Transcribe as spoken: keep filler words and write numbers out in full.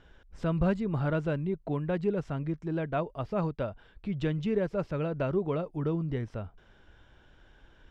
संभाजी महाराजांनी कोंडाजीला सांगितलेला डाव असा होता की जंजिऱ्याचा सगळा दारुगोळा उडवून द्यायचा.